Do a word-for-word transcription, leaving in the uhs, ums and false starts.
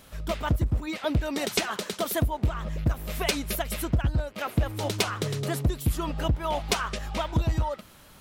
Toi parti pris en deux médias, toi c'est faux pas, t'as fait it, sexe, talent, t'as fait faux pas. Destruction, campé en pas, pas brûler.